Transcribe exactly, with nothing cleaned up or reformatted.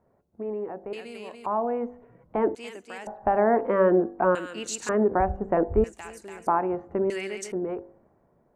meaning a baby, a baby will always empty the breast better, and um, each time the breast is empty, the body is stimulated to make